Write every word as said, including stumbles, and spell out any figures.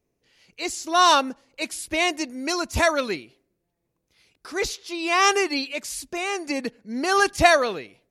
Islam expanded militarily. Christianity expanded militarily.